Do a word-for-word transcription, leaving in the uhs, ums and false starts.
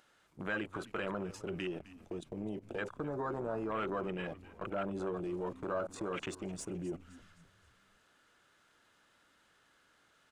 veliko spremanje Srbije koje smo mi prethodne godine, a i ove godine organizovali u okviru akcije Očistimo Srbiju.